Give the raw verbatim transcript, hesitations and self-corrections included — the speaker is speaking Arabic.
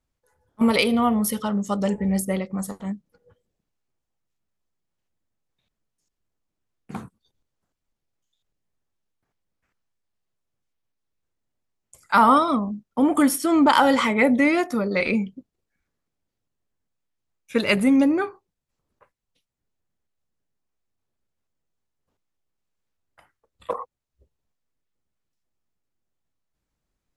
امال ايه نوع الموسيقى المفضل بالنسبة لك مثلا؟ اه، ام كلثوم بقى والحاجات ديت ولا ايه؟ في القديم منه.